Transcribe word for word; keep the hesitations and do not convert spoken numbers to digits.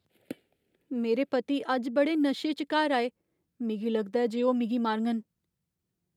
मेरे पति अज्ज बड़े नशे च घर आए। मिगी लगदा ऐ जे ओह् मिगी मारङन।